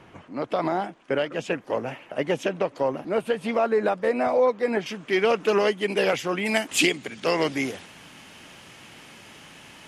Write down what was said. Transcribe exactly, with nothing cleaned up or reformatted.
No está mal, pero hay que hacer cola, hay que hacer dos colas. No sé si vale la pena o que en el surtidor te lo echen de gasolina siempre, todos los días.